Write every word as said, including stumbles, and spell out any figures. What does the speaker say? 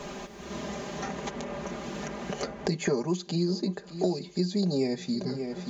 ты че русский язык ой извини афина